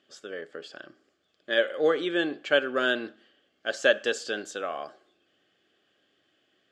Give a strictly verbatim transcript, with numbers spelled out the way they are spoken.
It's the very first time. Or even try to run a set distance at all.